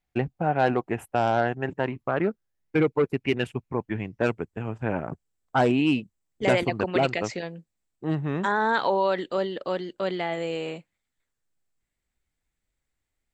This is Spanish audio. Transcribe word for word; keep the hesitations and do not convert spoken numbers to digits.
les paga lo que está en el tarifario, pero porque tiene sus propios intérpretes, o sea, ahí La ya de la son de planta. comunicación. Ujú. Ah, o, o, o, o la de